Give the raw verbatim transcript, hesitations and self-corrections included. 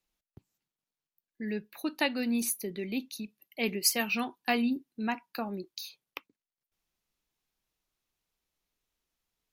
Le protagoniste de l'équipe est le sergent Ali McCormick.